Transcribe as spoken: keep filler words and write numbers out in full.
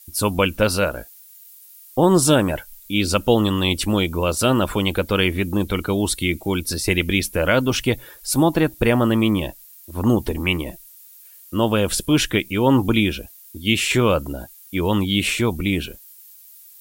лицо Бальтазара. Он замер, и заполненные тьмой глаза, на фоне которой видны только узкие кольца серебристой радужки, смотрят прямо на меня, внутрь меня. Новая вспышка, и он ближе. Еще одна, и он еще ближе.